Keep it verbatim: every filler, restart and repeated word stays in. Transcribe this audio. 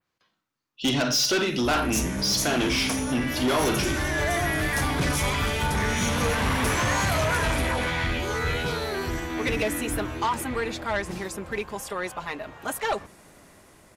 He had studied Latin, Spanish, and theology. We're gonna go see some awesome British cars and hear some pretty cool stories behind them. Let's go!